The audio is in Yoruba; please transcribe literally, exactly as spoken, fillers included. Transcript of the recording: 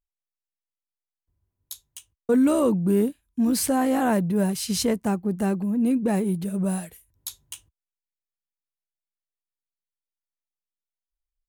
olóògbé musa yar'adua ṣiṣẹ́ takuntakun nígbà ìjọba rẹ̀